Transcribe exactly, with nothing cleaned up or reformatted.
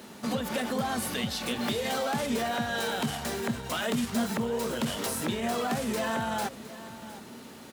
Любовь, как ласточка белая, парит над городом смелая.